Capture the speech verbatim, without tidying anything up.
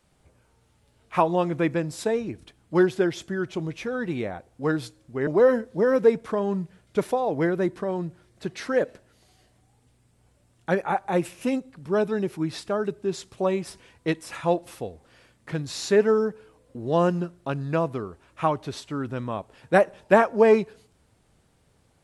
How long have they been saved? Where's their spiritual maturity at? Where's, where, where, where are they prone to fall? Where are they prone to trip? I, I, I think, brethren, if we start at this place, it's helpful. Consider one another how to stir them up. That, that way,